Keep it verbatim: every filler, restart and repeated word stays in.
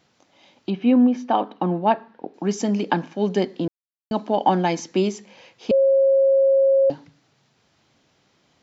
If you missed out on what recently unfolded in Singapore online space, here